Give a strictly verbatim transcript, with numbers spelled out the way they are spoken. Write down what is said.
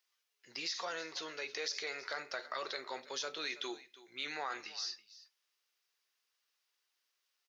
Diskoan entzun daitezkeen kantak aurten konposatu ditu, mimo handiz.